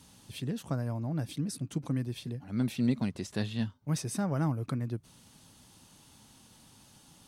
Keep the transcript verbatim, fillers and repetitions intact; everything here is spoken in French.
Défilé, je crois d'ailleurs, non, on a filmé son tout premier défilé. On l'a même filmé quand on était stagiaire. Oui, c'est ça, voilà, on le connaît depuis.